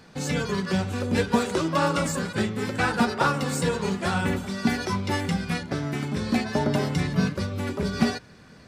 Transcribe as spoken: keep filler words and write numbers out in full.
Seu lugar, depois do balanço feito, cada pau no seu lugar.